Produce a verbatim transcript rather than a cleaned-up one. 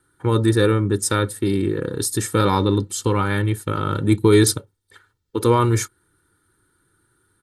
الحمض دي تقريبا بتساعد في استشفاء العضلات بسرعة يعني، فدي كويسة. وطبعا مش